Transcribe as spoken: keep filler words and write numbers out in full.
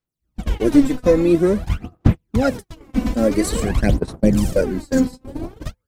What did you call me, huh? What? Oh, I guess I should tap the Spidey button since